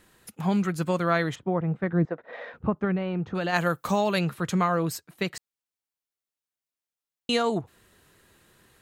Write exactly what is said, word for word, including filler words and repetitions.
Hundreds of other Irish sporting figures have put their name to a letter calling for tomorrow's fixture.